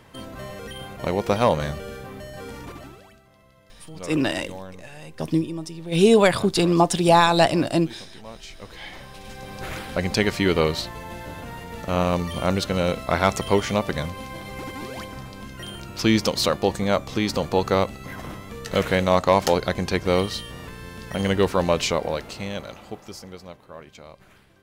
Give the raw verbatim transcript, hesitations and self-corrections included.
Like, what the hell, man? Bijvoorbeeld in, uh, ik had nu iemand die weer heel erg goed in materialen en... en I can take a few of those. Um, I'm just gonna... I have to potion up again. Please don't start bulking up. Please don't bulk up. Okay, knock off. I'll, I can take those. I'm gonna go for a mud shot while I can and hope this thing doesn't have karate chop.